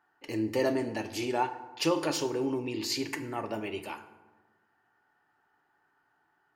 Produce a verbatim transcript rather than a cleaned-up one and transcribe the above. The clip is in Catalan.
enterament d'argila, xoca sobre un humil circ nord-americà.